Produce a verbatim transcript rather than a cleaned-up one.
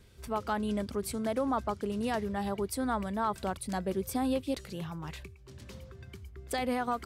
Թվականին ընտրություններում ապա կլինի արյունահեղություն ԱՄՆ ավտոարդյունաբերության և երկրի համար։ Ծայրահեղական